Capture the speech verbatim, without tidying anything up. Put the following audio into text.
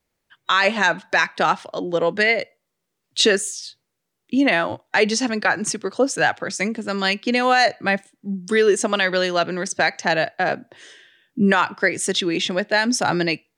I have backed off a little bit. Just, you know, I just haven't gotten super close to that person because I'm like, you know what? My really someone I really love and respect had a, a not great situation with them. So I'm going to